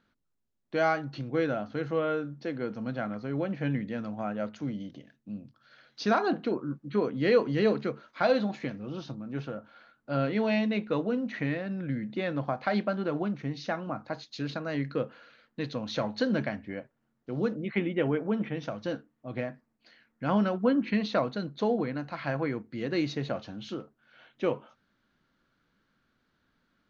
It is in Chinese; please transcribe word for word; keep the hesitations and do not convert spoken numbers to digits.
对啊，挺贵的，所以说这个怎么讲呢？所以温泉旅店的话要注意一点，嗯，其他的就就也有也有就还有一种选择是什么？就是呃，因为那个温泉旅店的话，它一般都在温泉乡嘛，它其实相当于一个那种小镇的感觉，就温你可以理解为温泉小镇，OK。然后呢，温泉小镇周围呢，它还会有别的一些小城市，就